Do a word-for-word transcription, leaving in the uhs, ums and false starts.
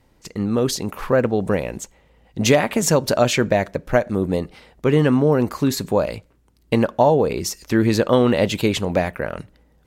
and most incredible brands. Jack has helped to usher back the prep movement, but in a more inclusive way, and always through his own educational background.